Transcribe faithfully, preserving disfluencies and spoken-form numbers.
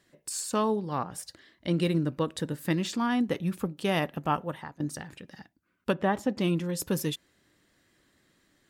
so lost in getting the book to the finish line that you forget about what happens after that. But that's a dangerous position.